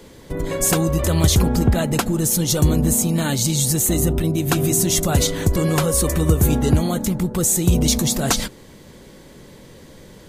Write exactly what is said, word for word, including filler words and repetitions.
Saúde tá mais complicada, coração já manda sinais. Desde os dezasseis aprendi a viver seus pais. Tô no hustle pela vida, não há tempo para saídas costais.